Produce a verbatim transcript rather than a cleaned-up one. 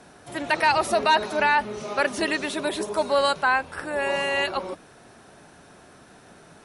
Jestem taka osoba, która bardzo lubi, żeby wszystko było tak... E,